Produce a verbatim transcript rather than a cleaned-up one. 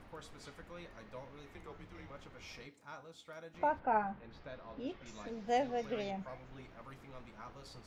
course specifically, I don't really think I'll be doing much of a shaped atlas strategy. Пока. Instead, I'll just be like clearing probably everything on the atlas and